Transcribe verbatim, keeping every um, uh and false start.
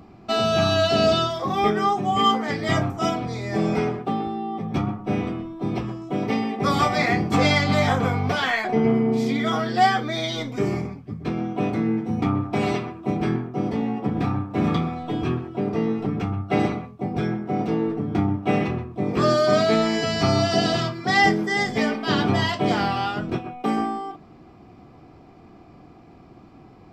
Oh, the woman left for me. Love and tell every man she don't let me be. Oh, message in my backyard.